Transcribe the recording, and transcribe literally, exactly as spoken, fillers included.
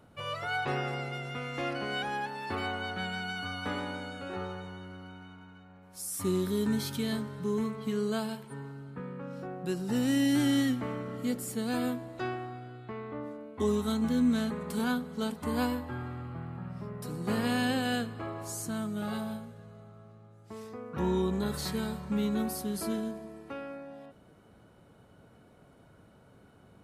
Sığınışken bu yıllar bilib yetsem, uyg'ondim men tog'larda tilab sana. Bu naqsha mening so'zim